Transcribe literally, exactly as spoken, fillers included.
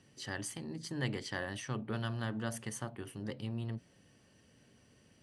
Geçerli. Senin için de geçerli. Yani şu dönemler biraz kesat diyorsun ve eminim